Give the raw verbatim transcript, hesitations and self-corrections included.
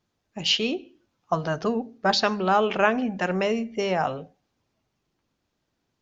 Així, el de duc va semblar el rang intermedi ideal.